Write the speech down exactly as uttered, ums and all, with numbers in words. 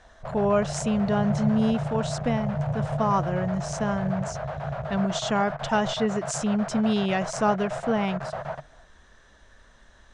Course seemed unto me forspent, the Father and the Sons, and with sharp touches it seemed to me I saw their flanks